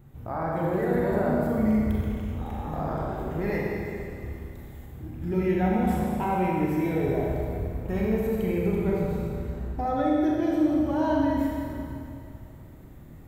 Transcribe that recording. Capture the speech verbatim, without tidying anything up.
Ah, que voy a recordar. Ah, mire, lo llegamos a bendecir, ¿verdad? Ten estos quinientos pesos. A veinte pesos los panes.